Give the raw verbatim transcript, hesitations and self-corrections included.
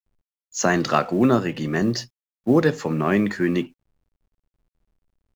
Sein Dragonerregiment wurde vom neuen König